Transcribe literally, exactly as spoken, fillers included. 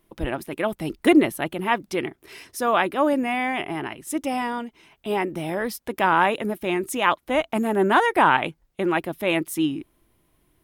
But I was thinking, oh, thank goodness I can have dinner. So I go in there and I sit down, and there's the guy in the fancy outfit, and then another guy in like a fancy